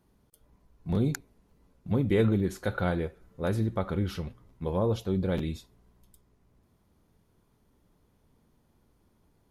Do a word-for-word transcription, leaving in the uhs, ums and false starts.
Мы? Мы бегали, скакали, лазили по крышам, бывало, что и дрались.